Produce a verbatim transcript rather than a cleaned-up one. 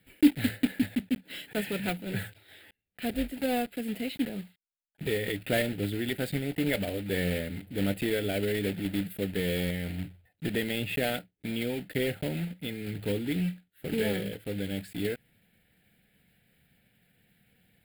That's what happens. How did the presentation go? The client was really fascinating about the the material library that we did for the the dementia new care home in Golding for yeah. the for the next year.